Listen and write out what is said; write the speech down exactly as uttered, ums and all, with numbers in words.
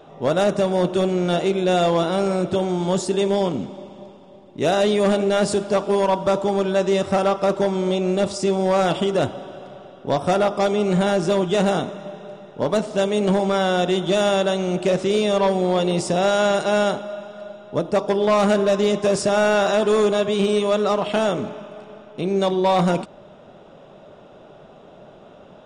ولا تموتن إلا وأنتم مسلمون. يا أيها الناس اتقوا ربكم الذي خلقكم من نفس واحدة وخلق منها زوجها وبث منهما رجالا كثيرا ونساء واتقوا الله الذي تساءلون به والأرحام إن الله